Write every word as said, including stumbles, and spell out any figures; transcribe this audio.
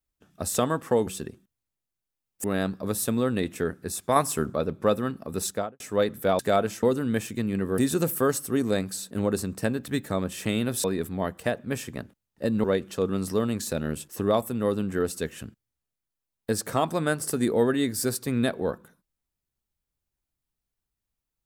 A summer program of a similar nature is sponsored by the Brethren of the Scottish Rite Valley, Scottish Northern Michigan University. These are the first three links in what is intended to become a chain of of Marquette, Michigan, and Northern Children's Learning Centers throughout the northern jurisdiction. As complements to the already existing network